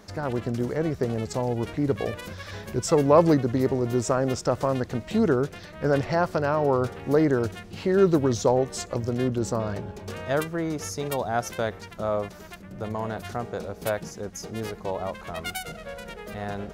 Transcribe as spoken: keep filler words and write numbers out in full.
God, we can do anything and it's all repeatable. It's so lovely to be able to design the stuff on the computer and then half an hour later hear the results of the new design. Every single aspect of the Monette trumpet affects its musical outcome. And